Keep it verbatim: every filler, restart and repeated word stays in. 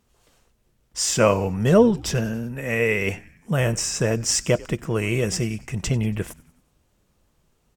So Milton, eh? Lance said skeptically as he continued to